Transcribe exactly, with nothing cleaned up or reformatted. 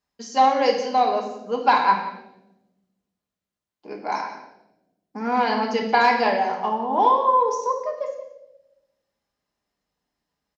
肖瑞知道了死法，对吧？嗯，然后这八个人，哦 ，so good。